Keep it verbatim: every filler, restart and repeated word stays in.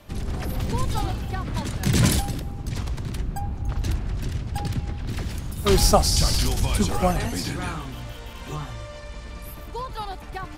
Very sus. Too quiet.